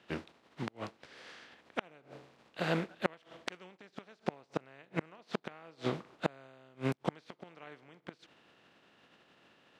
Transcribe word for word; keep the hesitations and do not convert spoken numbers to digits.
Boa. Cara, um, eu acho que cada um tem sua resposta, né? No nosso caso, um, começou com um drive muito pessoal.